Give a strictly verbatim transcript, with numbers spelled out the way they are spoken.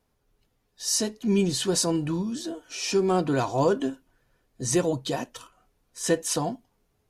sept mille soixante-douze chemin de la Rode, zéro quatre, sept cents